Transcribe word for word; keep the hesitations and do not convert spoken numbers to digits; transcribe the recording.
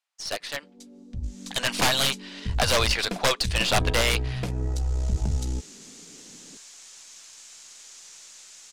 section. And then finally, as always, here's a quote to finish off the day.